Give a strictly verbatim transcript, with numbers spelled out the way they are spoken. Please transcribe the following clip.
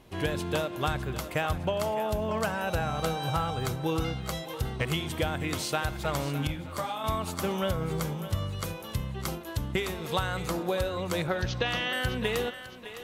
Dressed up like a cowboy right out of Hollywood, and he's got his sights on you across the room. His lines are well rehearsed and